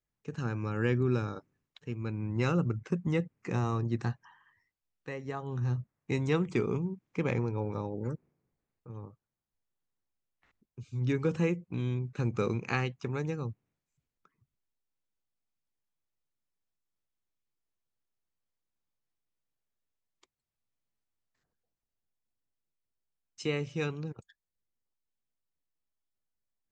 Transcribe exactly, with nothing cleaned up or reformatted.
Cái thời mà regular thì mình nhớ là mình thích nhất ờ, gì ta, Tae ha, cái nhóm trưởng, cái bạn mà ngầu ngầu á. Ờ. Dương có thấy ừ, thần tượng ai trong đó nhất không? Chae Hyun á.